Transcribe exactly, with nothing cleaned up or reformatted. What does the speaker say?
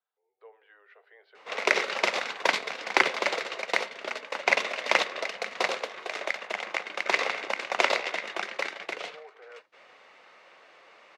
De djur som finns i